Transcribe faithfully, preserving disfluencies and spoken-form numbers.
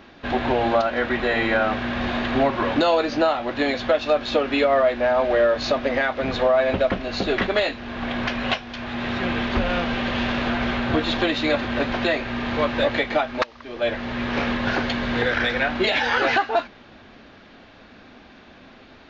Local uh, everyday uh, wardrobe. No, it is not. We're doing a special episode of E R right now where something happens where I end up in this suit. Come in. We're just finishing up a thing. What thing? Okay, cut. We'll do it later. You're gonna make it up? Yeah.